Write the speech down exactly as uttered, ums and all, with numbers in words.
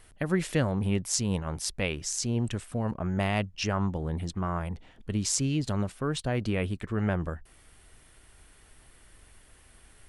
Every film he had seen on space seemed to form a mad jumble in his mind, but he seized on the first idea he could remember.